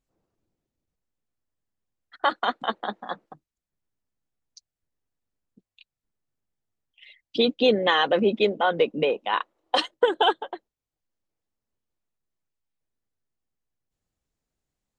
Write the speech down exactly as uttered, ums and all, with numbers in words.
พี่กินนะแต่พี่กินตอนเด็กๆอ่ะ